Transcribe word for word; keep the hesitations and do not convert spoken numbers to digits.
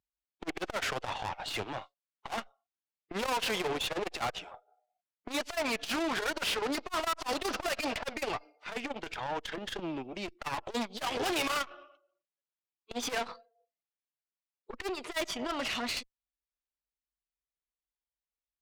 你别再说大话了，行吗？啊，你要是有钱的家庭，你在你植物人的时候，你爸妈早就出来给你看病了，还用得着晨晨努力打工养活你吗？林星，我跟你在一起那么长时间，